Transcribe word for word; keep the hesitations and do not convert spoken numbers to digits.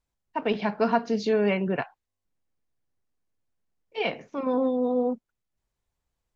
多分ひゃくはちじゅうえんぐらい。で、その、